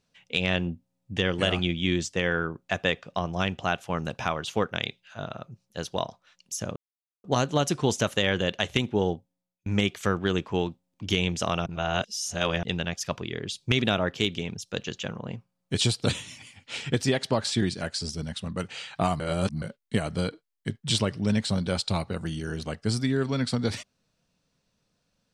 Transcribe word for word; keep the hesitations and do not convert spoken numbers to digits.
and they're letting yeah. you use their Epic online platform that powers Fortnite uh, as well. So lots, lots of cool stuff there that I think will make for really cool games on uh, so in the next couple of years. Maybe not arcade games, but just generally. It's just the it's the Xbox Series X is the next one, but um, uh, yeah, the it, just like Linux on a desktop every year is like this is the year of Linux on desktop.